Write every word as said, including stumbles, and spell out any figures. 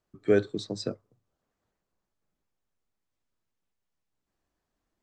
peut être sincère.